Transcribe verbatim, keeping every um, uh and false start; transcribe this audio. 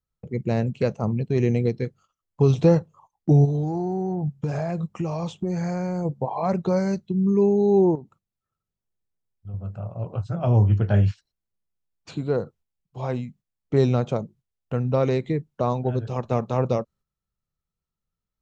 के प्लान किया था हमने, तो ये लेने गए थे। बोलते हैं ओ बैग क्लास में है, बाहर गए तुम लोग। तो बताओ अब अब होगी पिटाई। ठीक है भाई, पेलना चालू, डंडा लेके टांगों पे अरे धड़ धड़ धड़ धड़।